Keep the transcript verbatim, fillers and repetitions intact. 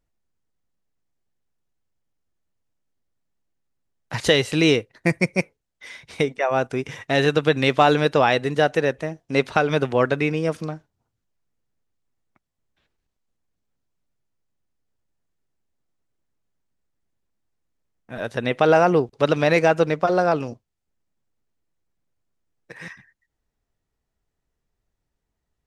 अच्छा, इसलिए ये क्या बात हुई? ऐसे तो फिर नेपाल में तो आए दिन जाते रहते हैं, नेपाल में तो बॉर्डर ही नहीं है अपना। अच्छा, नेपाल लगा लूं, मतलब मैंने कहा तो नेपाल लगा लूं।